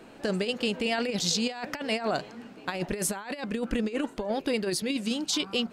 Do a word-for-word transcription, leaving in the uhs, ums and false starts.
Também quem tem alergia à canela. A empresária abriu o primeiro ponto em dois mil e vinte em